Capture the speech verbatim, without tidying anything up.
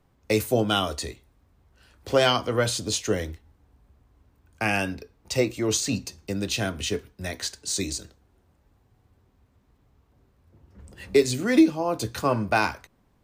a formality. Play out the rest of the string and take your seat in the championship next season. It's really hard to come back